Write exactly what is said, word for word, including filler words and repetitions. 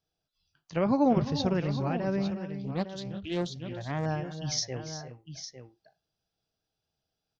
Trabajó como profesor de lengua árabe en otros empleos en Granada y Ceuta.